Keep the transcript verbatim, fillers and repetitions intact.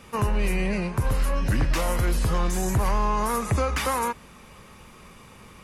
Vida de